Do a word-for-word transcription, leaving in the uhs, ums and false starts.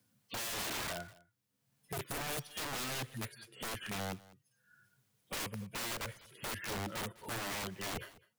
It was the execution of the execution of Korolev.